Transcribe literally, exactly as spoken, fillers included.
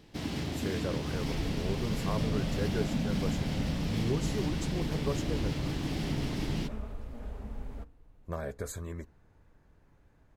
제자로 하여금 모든 사물을 제결시키는 것이 무엇이 옳지 못한 것이겠는가? 나의 뜻은 이미